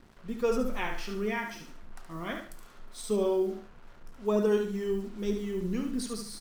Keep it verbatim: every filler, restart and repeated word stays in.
because of action-reaction, all right? So whether you, maybe you knew this was